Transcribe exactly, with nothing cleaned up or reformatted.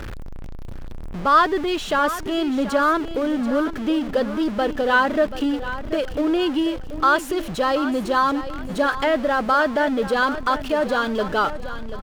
बाद दे शासकें निजाम उल मुल्क दी गद्दी बरकरार रक्खी ते उ'नें गी आसिफ जाही निजाम जां हैदराबाद दा निजाम आखेआ जान लग्गा।